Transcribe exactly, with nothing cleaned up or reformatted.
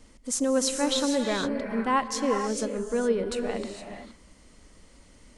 The snow was fresh on the ground, and that too was of a brilliant red.